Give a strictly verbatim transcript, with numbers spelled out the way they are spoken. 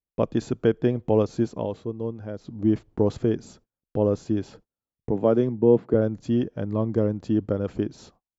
Participating policies are also known as with-profits policies, providing both guaranteed and non-guaranteed benefits.